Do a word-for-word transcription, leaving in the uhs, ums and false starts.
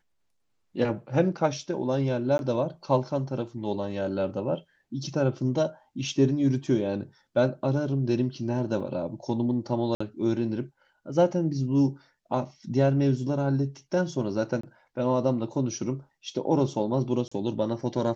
Ya hem Kaş'ta olan yerler de var, Kalkan tarafında olan yerler de var. İki tarafında işlerini yürütüyor yani. Ben ararım derim ki nerede var abi? Konumunu tam olarak öğrenirim. Zaten biz bu af- diğer mevzuları hallettikten sonra zaten ben o adamla konuşurum. İşte orası olmaz, burası olur. Bana fotoğraf